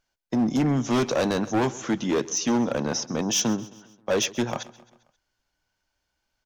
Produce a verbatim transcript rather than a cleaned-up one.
In ihm wird ein Entwurf für die Erziehung eines Menschen beispielhaft.